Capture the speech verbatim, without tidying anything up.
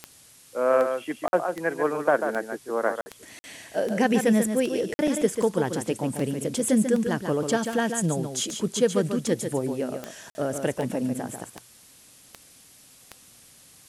și alți tineri voluntari din aceste orașe. Gabi, să ne spui, care este scopul acestei conferințe? Ce se întâmplă acolo? Ce aflați nou? Cu ce vă duceți voi spre conferința asta?